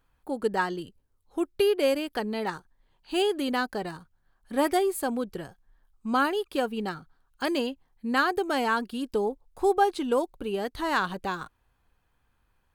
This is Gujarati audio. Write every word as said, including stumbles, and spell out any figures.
કુગદાલી, હુટ્ટીડેરે કન્નડા, હે દિનાકરા, હૃદય સમુદ્ર, માણિક્યવીના અને નાદમયા ગીતો ખૂબ જ લોકપ્રિય થયા હતા.